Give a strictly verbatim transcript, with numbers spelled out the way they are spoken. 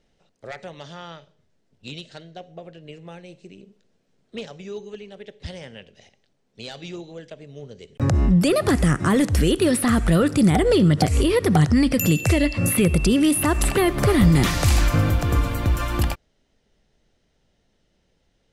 රට මහා ගිනි කන්දක් බවට නිර්මාණය කිරීම. මේ අභියෝග වලින් අපිට පැන යන්නට බෑ. මේ අභියෝග වලට අපි මුහුණ දෙන්න. දිනපතා අලුත් වීඩියෝ සහ ප්‍රවෘත්ති නැරඹීමට ඉහත බටන් එක ක්ලික් කර සියත ටීවී සබ්ස්ක්‍රයිබ් කරන්න.